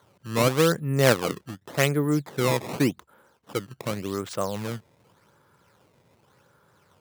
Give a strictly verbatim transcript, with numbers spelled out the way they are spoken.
Mother never eat kangaroo tail soup, said the kangaroo solemnly.